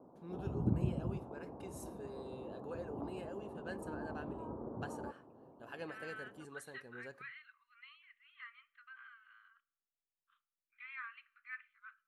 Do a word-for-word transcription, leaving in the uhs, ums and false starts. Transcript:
في مود الاغنيه قوي، فبركز في اجواء الاغنيه قوي، فبنسى بقى انا بعمل ايه، بسرح. لو حاجه محتاجه تركيز مثلا بس كمذاكره. اجواء الاغنيه دي يعني انت بقى جاي عليك بجرح بقى.